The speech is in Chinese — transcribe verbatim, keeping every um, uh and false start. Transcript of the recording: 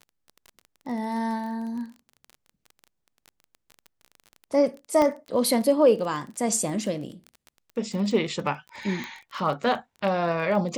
嗯、在在我选最后一个吧，在咸水里。在咸水是吧？嗯，好的，呃，让我们